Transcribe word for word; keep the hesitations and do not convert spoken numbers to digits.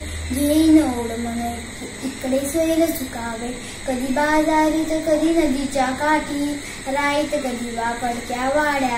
घेईन ओढ मन इकडे सैर चुकावे, कधी बाजारी तर कधी नदीच्या काठी, राईत कधी वापडक्या वाड्या